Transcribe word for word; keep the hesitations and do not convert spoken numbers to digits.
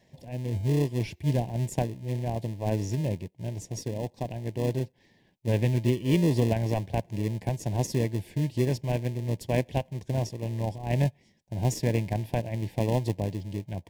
eine höhere Spieleranzahl in irgendeiner Art und Weise Sinn ergibt. Ne? Das hast du ja auch gerade angedeutet. Weil wenn du dir eh nur so langsam Platten geben kannst, dann hast du ja gefühlt jedes Mal, wenn du nur zwei Platten drin hast oder nur noch eine, dann hast du ja den Gunfight eigentlich verloren, sobald dich ein Gegner